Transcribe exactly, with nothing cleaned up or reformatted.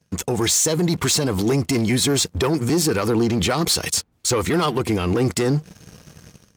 Over seventy percent of LinkedIn users don't visit other leading job sites. So if you're not looking on LinkedIn,